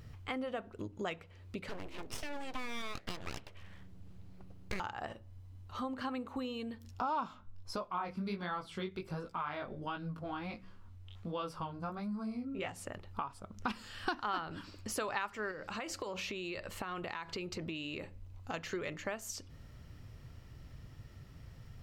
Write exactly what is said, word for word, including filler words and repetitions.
ended up like becoming a cheerleader and like uh, homecoming queen. Ah, oh, so I can be Meryl Streep because I at one point was homecoming queen? Yes, Sid. Awesome. um, so after high school, she found acting to be a true interest.